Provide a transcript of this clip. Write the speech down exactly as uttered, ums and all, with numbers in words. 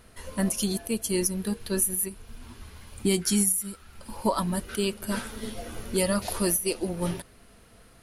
Andika igitekerezo indoto ze, yagizeho amateka, yarakoze ubona.